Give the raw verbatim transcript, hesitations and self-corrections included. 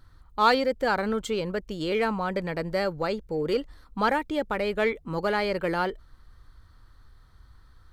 ஆயிரத்து அறுநூற்று எண்பத்தி ஏழாம் ஆண்டு நடந்த ஒய் போரில் மராட்டியப் படைகள் மொகலாயர்களால்